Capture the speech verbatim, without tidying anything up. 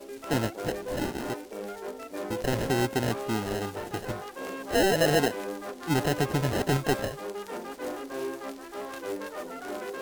なるほど。また特別編とか。